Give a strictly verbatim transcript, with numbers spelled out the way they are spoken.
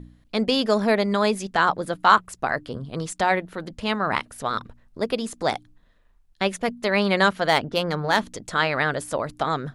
And Beagle heard a noise he thought was a fox barking, and he started for the tamarack swamp, lickety-split. I expect there ain't enough of that gingham left to tie around a sore thumb.